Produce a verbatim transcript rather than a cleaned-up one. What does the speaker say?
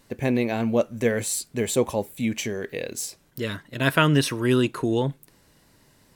depending on what their their so-called future is. Yeah, and I found this really cool